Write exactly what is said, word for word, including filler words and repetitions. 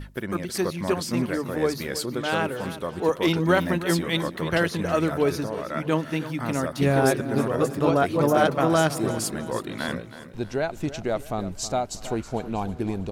Or because you don't think your voice matters, or in reference, in, in comparison to other voices, you don't think you can articulate yeah, the, the, the, the, la, the, la, the last thing. The drought, Future Drought Fund starts at three point nine billion dollars.